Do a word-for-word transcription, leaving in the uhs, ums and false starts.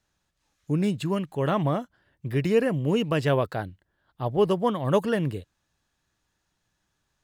ᱩᱱᱤ ᱡᱩᱣᱟᱹᱱ ᱠᱚᱲᱟ ᱢᱟ ᱜᱟᱹᱰᱭᱟᱹ ᱨᱮ ᱢᱩᱸᱭ ᱵᱟᱡᱟᱣ ᱟᱠᱟᱱ ᱾ ᱟᱵᱚ ᱫᱚᱵᱚᱱ ᱚᱰᱚᱠ ᱞᱮᱱ ᱜᱮ ᱾